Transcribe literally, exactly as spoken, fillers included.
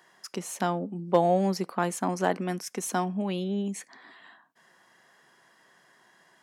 que são bons e quais são os alimentos que são ruins.